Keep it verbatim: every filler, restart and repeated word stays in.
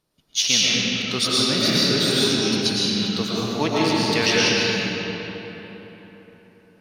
Чин. Хто спиниться, той служить, хто в поході звитяжить.